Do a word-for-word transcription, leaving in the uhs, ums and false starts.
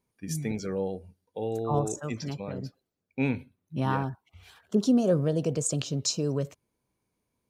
These mm. things are all all, all so intertwined. Mm. Yeah. yeah. I think you made a really good distinction too with